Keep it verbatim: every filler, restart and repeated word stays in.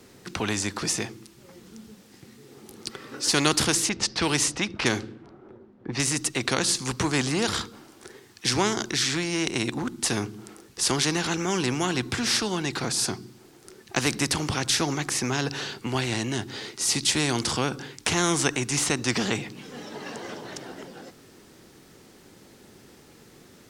pour les Écossais. Sur notre site touristique, Visite Écosse, vous pouvez lire « Juin, juillet et août sont généralement les mois les plus chauds en Écosse, avec des températures maximales moyennes situées entre quinze et dix-sept degrés. »